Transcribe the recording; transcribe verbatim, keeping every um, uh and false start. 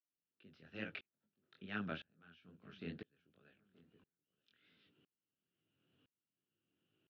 quien se acerque. Y ambas además son conscientes de su poder.